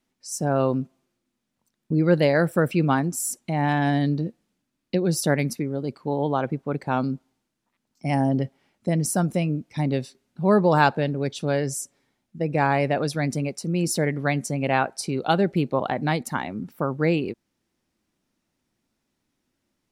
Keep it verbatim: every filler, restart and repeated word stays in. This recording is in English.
So we were there for a few months and it was starting to be really cool. A lot of people would come. And then something kind of horrible happened, which was the guy that was renting it to me started renting it out to other people at nighttime for rave.